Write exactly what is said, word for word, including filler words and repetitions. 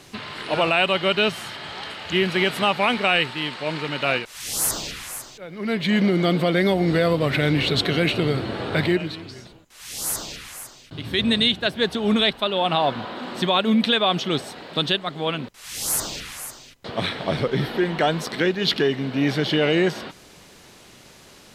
Aber leider Gottes gehen sie jetzt nach Frankreich, die Bronzemedaille. Ein Unentschieden und dann Verlängerung wäre wahrscheinlich das gerechtere Ergebnis. Ich finde nicht, dass wir zu Unrecht verloren haben. Sie waren unclever am Schluss, sonst hätten wir gewonnen. Also ich bin ganz kritisch gegen diese Schiris.